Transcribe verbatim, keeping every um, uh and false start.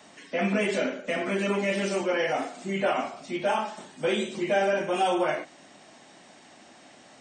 temperature, temperature को कैसे show करेगा, थीटा, थीटा भाई थीटा अगर बना हुआ है